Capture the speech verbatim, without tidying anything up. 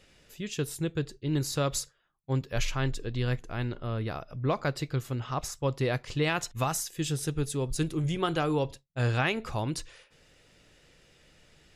Featured Snippet in den S E R Ps und erscheint äh, direkt ein äh, ja, Blogartikel von HubSpot, der erklärt, was Featured Snippets überhaupt sind und wie man da überhaupt äh, reinkommt.